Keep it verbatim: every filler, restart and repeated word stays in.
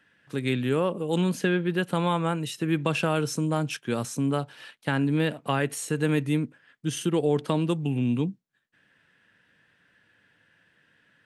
geliyor. Onun sebebi de tamamen, işte, bir baş ağrısından çıkıyor. Aslında kendime ait hissedemediğim bir sürü ortamda bulundum.